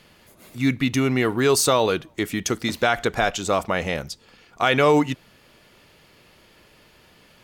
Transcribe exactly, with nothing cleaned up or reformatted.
you'd be doing me a real solid if you took these Bacta patches off my hands. I know you...